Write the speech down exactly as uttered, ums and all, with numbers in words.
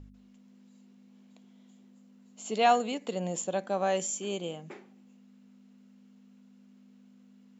сериал ветреный сороковая серия